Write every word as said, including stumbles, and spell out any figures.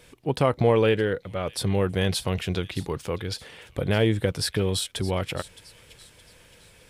We'll talk more later about some more advanced functions of keyboard focus, but now you've got the skills to watch our